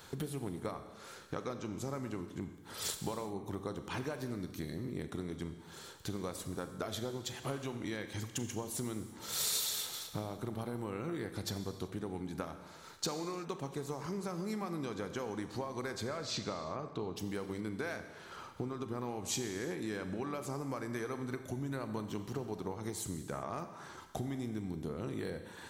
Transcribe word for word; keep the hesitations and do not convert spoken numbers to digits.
햇볕을 보니까 약간 좀 사람이 좀, 좀 뭐라고 그럴까 좀 밝아지는 느낌, 예, 그런 게 좀 드는 것 같습니다. 날씨가 좀 제발 좀, 예, 계속 좀 좋았으면, 아, 그런 바람을, 예, 같이 한번 또 빌어봅니다. 자, 오늘도 밖에서 항상 흥이 많은 여자죠. 우리 부하거래 재하 씨가 또 준비하고 있는데, 오늘도 변함없이, 예, 몰라서 하는 말인데 여러분들의 고민을 한번 좀 풀어보도록 하겠습니다. 고민이 있는 분들, 예,